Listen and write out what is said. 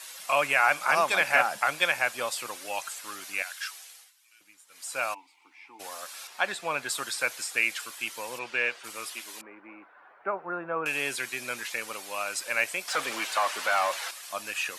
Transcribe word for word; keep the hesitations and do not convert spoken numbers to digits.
Oh yeah, I'm, I'm oh gonna have God. I'm gonna have y'all sort of walk through the actual movies themselves for sure. I just wanted to sort of set the stage for people a little bit, for those people who maybe don't really know what it is or didn't understand what it was. And I think something we've talked about on this show